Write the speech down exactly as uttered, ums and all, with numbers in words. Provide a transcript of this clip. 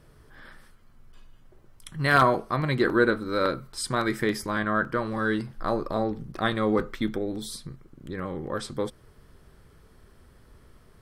Now I'm gonna get rid of the smiley face line art. Don't worry, I'll, I'll I know what pupils, you know, are supposed to